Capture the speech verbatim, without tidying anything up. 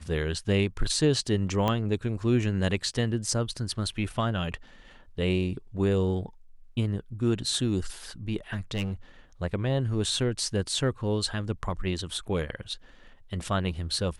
theirs, they persist in drawing the conclusion that extended substance must be finite. They will, in good sooth, be acting like a man who asserts that circles have the properties of squares, and finding himself